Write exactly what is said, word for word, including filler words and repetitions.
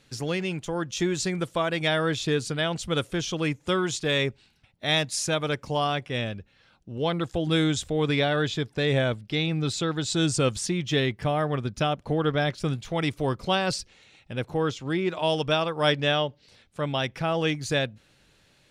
is leaning toward choosing the Fighting Irish. His announcement officially Thursday at seven o'clock. And wonderful news for the Irish if they have gained the services of C J Carr, one of the top quarterbacks in the twenty-four class. And, of course, read all about it right now from my colleagues at